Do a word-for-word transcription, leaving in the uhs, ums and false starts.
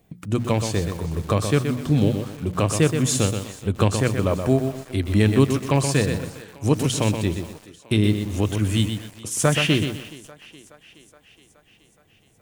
de cancers, comme le cancer du poumon, le cancer du sein, le cancer de la peau et bien d'autres cancers. Votre santé et votre vie. Sachez